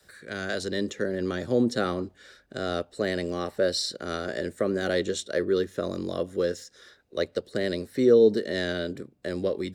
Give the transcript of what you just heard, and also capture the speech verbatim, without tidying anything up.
uh, as an intern in my hometown uh, planning office. Uh, and from that, I just, I really fell in love with like the planning field and, and what we